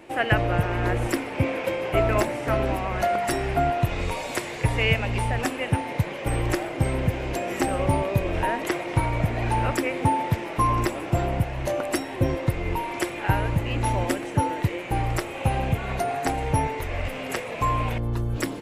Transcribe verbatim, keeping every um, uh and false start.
Sa labas. Dito ako sa mall. Kasi mag-isa lang din ako. So, uh, okay. I'll be home.